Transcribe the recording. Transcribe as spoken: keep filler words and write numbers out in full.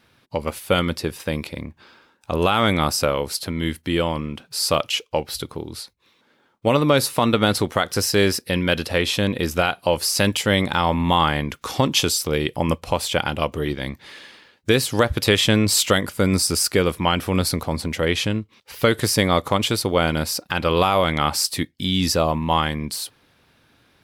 of affirmative thinking, allowing ourselves to move beyond such obstacles. One of the most fundamental practices in meditation is that of centering our mind consciously on the posture and our breathing. This repetition strengthens the skill of mindfulness and concentration, focusing our conscious awareness and allowing us to ease our minds.